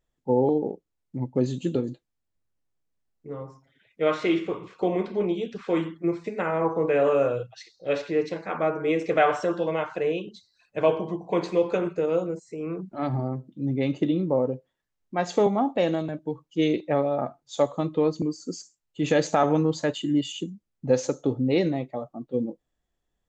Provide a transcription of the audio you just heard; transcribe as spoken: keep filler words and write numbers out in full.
Ficou uma coisa de doido. Nossa. Eu achei, ficou ficou muito bonito, foi no final, quando ela, acho que acho que já tinha acabado mesmo, que vai ela sentou lá na frente, aí vai o público continuou cantando, assim. Aham, ninguém queria ir embora. Mas foi uma pena, né? Porque ela só cantou as músicas que já estavam no setlist dessa turnê, né? Que ela cantou no